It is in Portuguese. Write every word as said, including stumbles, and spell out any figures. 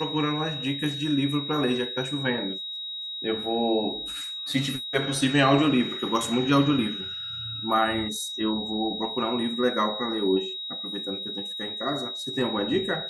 procurando umas dicas de livro para ler, já que tá chovendo. Eu vou, se tiver possível, em audiolivro, porque eu gosto muito de audiolivro. Mas eu vou procurar um livro legal para ler hoje, aproveitando que eu tenho que ficar em casa. Você tem alguma dica?